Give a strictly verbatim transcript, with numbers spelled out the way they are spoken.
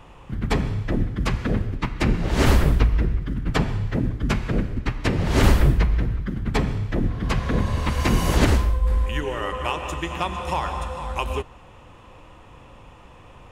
You are about to become part of the